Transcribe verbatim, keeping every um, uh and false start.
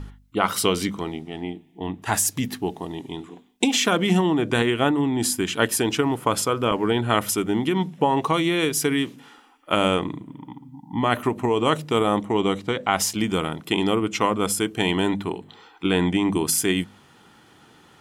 یخسازی کنیم، یعنی اون تثبیت بکنیم این رو. این شبیه اونه، دقیقاً اون نیستش. اکسنچر مفصل درباره این حرف زده، میگه بانک‌ها یه سری ماکرو پروداکت دارن، پروداکت‌های اصلی دارن که اینا رو به چهار دسته پیمنت و لندینگ و سیو